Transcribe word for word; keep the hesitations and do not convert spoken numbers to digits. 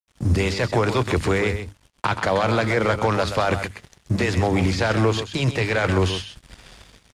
de ese acuerdo, que fue acabar la guerra con las FARC, desmovilizarlos, integrarlos